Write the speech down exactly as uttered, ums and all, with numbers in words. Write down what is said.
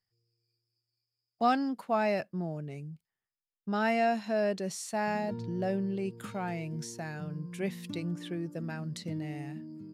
One quiet morning, Maya heard a sad, lonely crying sound drifting through the mountain air.